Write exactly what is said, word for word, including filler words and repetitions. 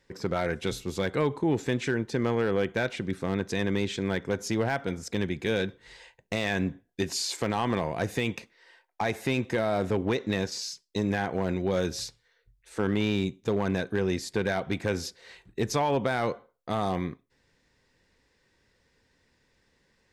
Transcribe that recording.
about it just was like, oh, cool, Fincher and Tim Miller, like, that should be fun. It's animation. Like, let's see what happens. It's going to be good. And it's phenomenal. I think, I think uh, The Witness in that one was, for me, the one that really stood out because it's all about, um,